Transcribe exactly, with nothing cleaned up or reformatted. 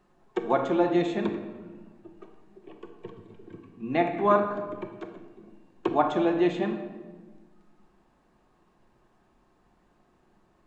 virtualization, network virtualization,